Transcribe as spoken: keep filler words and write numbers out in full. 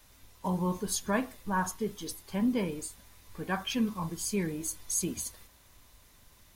Although the strike lasted just ten days, production on the series ceased.